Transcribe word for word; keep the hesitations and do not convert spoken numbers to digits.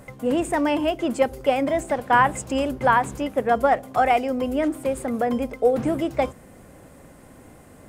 यही समय है कि जब केंद्र सरकार स्टील, प्लास्टिक, रबर और एल्यूमिनियम से संबंधित औद्योगिक